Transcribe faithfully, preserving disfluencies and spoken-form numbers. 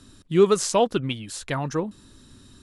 You have assaulted me, you scoundrel!